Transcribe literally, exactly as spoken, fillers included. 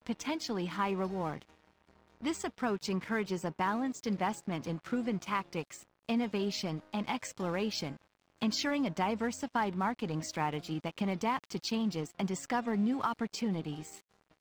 potentially high reward. This approach encourages a balanced investment in proven tactics, innovation, and exploration, ensuring a diversified marketing strategy that can adapt to changes and discover new opportunities.